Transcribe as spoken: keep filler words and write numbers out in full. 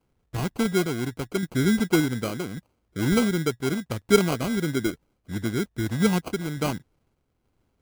தாக்குதலோட ஒரு பக்கம் கிழிந்து போயிருந்தாலும் உள்ள இருந்த பொருள் பத்திரமா தான் இருந்தது. இதுவே பெரிய ஆச்சரியம்தான்.